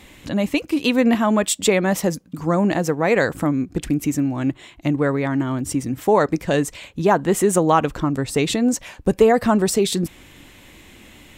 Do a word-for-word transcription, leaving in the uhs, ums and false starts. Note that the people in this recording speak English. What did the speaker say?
And I think even how much J M S has grown as a writer from between season one and where we are now in season four, because, yeah, this is a lot of conversations, but they are conversations